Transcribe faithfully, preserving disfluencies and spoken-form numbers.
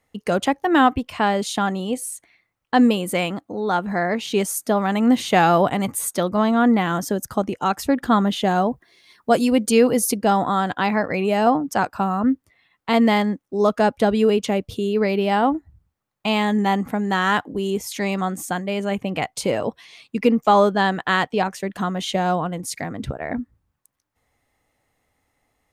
go check them out because Shawnice, amazing. Love her. She is still running the show and it's still going on now. So it's called the Oxford Comma Show. What you would do is to go on i heart radio dot com and then look up W H I P radio. And then from that, we stream on Sundays, I think, at two. You can follow them at the Oxford Comma Show on Instagram and Twitter.